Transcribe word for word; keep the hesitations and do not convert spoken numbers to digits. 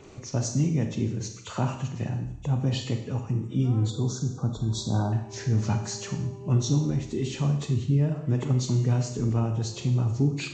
als was Negatives betrachtet werden. Dabei steckt auch in ihnen so viel Potenzial für Wachstum. Und so möchte ich heute hier mit unserem Gast über das Thema Wut